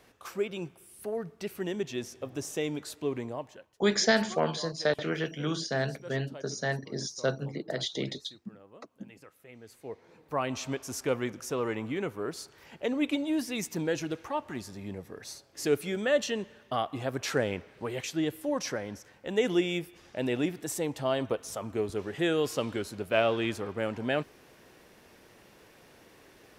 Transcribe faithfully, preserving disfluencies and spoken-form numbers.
creating four different images of the same exploding object. Quicksand forms in saturated loose sand when the sand is suddenly agitated. Supernova, and these are famous for Brian Schmidt's discovery of the accelerating universe. And we can use these to measure the properties of the universe. So if you imagine uh, you have a train, well, you actually have four trains, and they leave, and they leave at the same time, but some goes over hills, some goes through the valleys or around a mountain.